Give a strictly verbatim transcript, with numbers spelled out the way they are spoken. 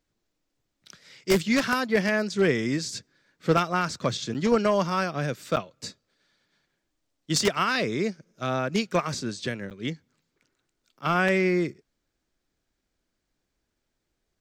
If you had your hands raised for that last question, you will know how I have felt. You see, I uh, need glasses generally. I